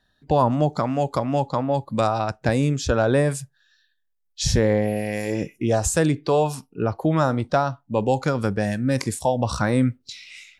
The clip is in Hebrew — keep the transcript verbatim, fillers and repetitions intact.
פה עמוק עמוק עמוק עמוק בתאים של הלב, שיעשה לי טוב לקום מהמיטה בבוקר ובאמת לבחור בחיים.